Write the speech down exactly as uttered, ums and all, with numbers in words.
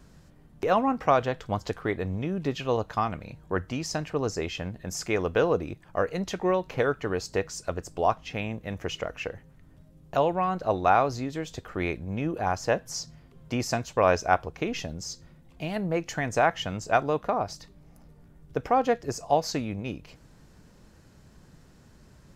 The Elrond project wants to create a new digital economy where decentralization and scalability are integral characteristics of its blockchain infrastructure. Elrond allows users to create new assets, decentralize applications, and make transactions at low cost. The project is also unique.